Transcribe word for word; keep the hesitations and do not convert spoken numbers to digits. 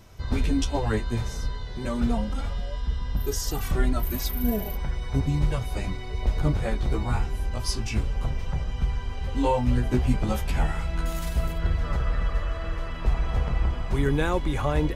We can tolerate this no longer. The suffering of this war will be nothing compared to the wrath of Sejuk. Long live the people of Karak. We are now behind